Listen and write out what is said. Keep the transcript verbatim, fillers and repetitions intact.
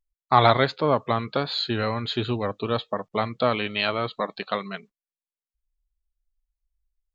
A la resta de plantes s'hi veuen sis obertures per planta alineades verticalment.